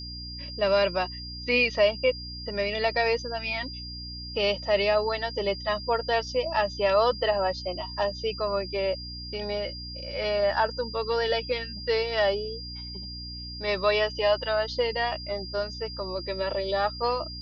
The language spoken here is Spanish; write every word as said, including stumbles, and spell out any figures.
La barba. Sí, ¿sabes qué? Se me vino a la cabeza también que estaría bueno teletransportarse hacia otras ballenas, así como que si me eh, harto un poco de la gente ahí, me voy hacia otra ballena, entonces como que me relajo